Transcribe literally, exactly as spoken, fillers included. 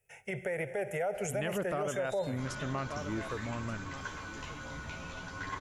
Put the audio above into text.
Η περιπέτειά τους δεν έχει τελειώσει ακόμη.